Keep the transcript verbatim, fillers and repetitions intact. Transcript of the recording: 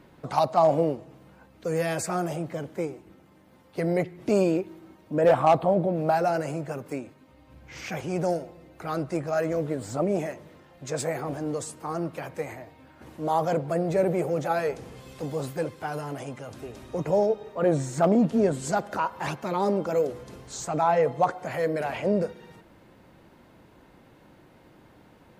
उठाता हूं तो ये ऐसा नहीं करती कि मिट्टी मेरे हाथों को मैला नहीं करती। शहीदों क्रांतिकारियों की जमी है जिसे हम हिंदुस्तान कहते हैं, मगर बंजर भी हो जाए तो बुज़दिल पैदा नहीं करती। उठो और इस जमी की इज्जत का एहतराम करो। सदाए वक्त है मेरा हिंद,